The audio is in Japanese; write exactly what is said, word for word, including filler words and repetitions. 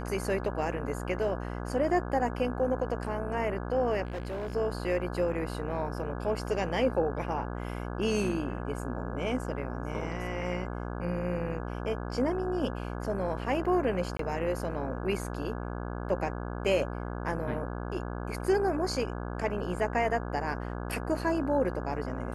ついそういうとこあるんですけど、それだったら健康のこと考えるとやっぱ醸造酒より蒸留酒のその糖質がない方がいいですもんね、それはそうですね。ね。うん。え、ちなみにそのハイボールにして割るそのウイスキーとかってあのはい。い普通のもし仮に居酒屋だったら角ハイボールとかあるじゃないですか。